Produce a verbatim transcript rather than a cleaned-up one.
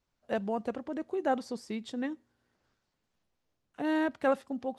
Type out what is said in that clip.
É bom até para poder cuidar do seu sítio, né? É, porque ela fica um pouco